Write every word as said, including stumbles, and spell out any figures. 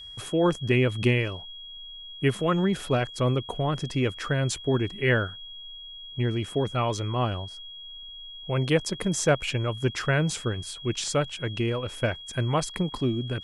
Fourth day of gale. If one reflects on the quantity of transported air, nearly four thousand miles, one gets a conception of the transference which such a gale effects, and must conclude that